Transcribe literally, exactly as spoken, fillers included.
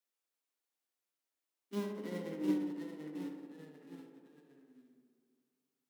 음 음 음 음 음 음 음.